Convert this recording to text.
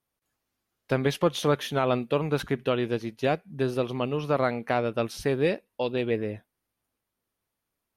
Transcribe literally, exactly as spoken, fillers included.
També es pot seleccionar l'entorn d'escriptori desitjat des dels menús d'arrencada del C D o D V D.